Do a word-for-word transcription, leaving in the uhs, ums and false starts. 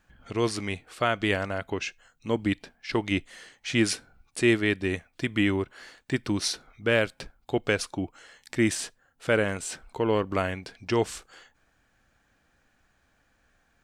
Rozmi, Fábián Ákos, Nobit, Sogi, Siz, cé vé dé, Tibiur, Titus, Bert, Kopescu, Krisz, Ferenc, Colorblind, Joff,